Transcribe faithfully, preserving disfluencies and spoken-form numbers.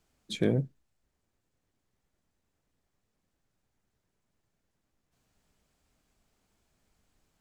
Şey.